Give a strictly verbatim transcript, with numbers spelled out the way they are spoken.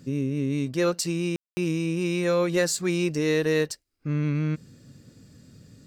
Be guilty, oh yes we did it. Hmm.